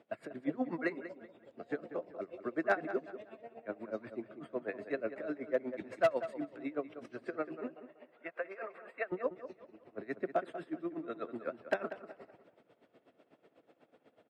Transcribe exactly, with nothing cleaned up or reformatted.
la servidumbre, ¿no es cierto?, a los propietarios, que alguna vez incluso me decía el alcalde que han ingresado sin pedir autorización alguna, y estarían ofreciendo, porque este paso es donde va a estar